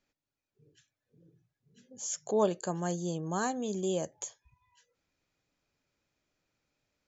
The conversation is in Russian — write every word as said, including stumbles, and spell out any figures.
сколько моей маме лет